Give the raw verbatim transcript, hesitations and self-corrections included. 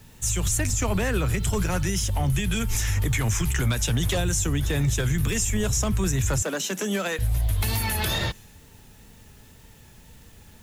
Sur Celles-sur-Belle, rétrogradé en D deux. Et puis en foot, le match amical ce week-end qui a vu Bressuire s'imposer face à la Châtaigneraie.